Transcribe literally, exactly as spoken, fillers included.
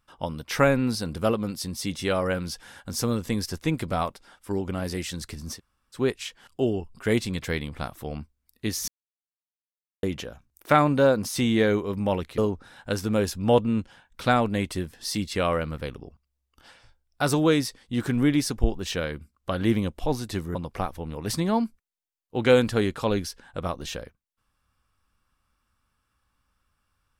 on the trends and developments in C T R Ms and some of the things to think about for organizations considering Switch or creating a trading platform is Sajja, founder and C E O of Molecule, as the most modern cloud-native C T R M available. As always, you can really support the show by leaving a positive review on the platform you're listening on, or go and tell your colleagues about the show.